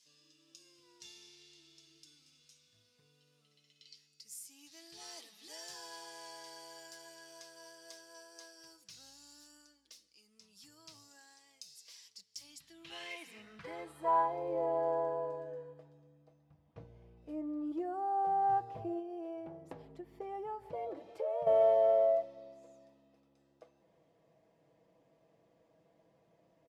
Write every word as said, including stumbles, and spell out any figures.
To see the light of love burn in your eyes, to taste the rising desire in your kiss, to feel your fingertips